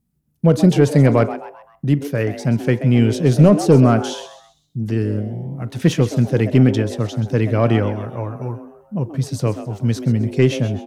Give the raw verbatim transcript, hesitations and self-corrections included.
What's interesting about deepfakes and fake news is not so much the artificial synthetic images or synthetic audio or, or, or, or pieces of, of miscommunication.